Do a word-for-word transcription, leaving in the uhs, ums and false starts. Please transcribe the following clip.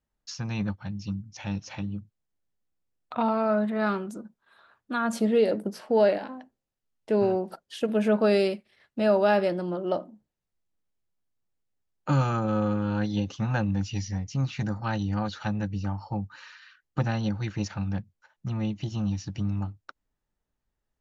室内的环境才才有。哦，这样子，那其实也不错呀，嗯，就是不是会没有外边那么冷？呃，也挺冷的，其实进去的话也要穿的比较厚，不然也会非常冷，因为毕竟也是冰嘛。